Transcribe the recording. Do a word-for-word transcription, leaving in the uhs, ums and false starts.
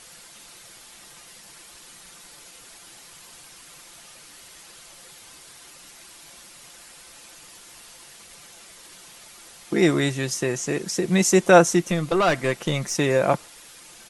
Oui, oui, je sais. C'est, c'est... Mais c'est, c'est une blague, King. C'est